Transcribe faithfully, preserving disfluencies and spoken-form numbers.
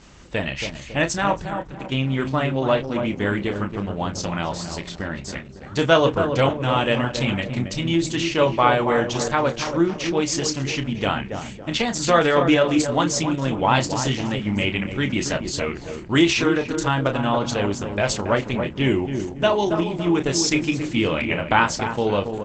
finish. And it's now apparent that the game you're playing will likely be very different from the one someone else is experiencing. Developer Don't Nod Entertainment continues to show BioWare just how a true choice system should be done. And chances are there will be at least one seemingly wise decision that you made in a previous episode, reassured at the time by the knowledge that it was the best or right thing to do, that will leave you with a sinking feeling and a basket full of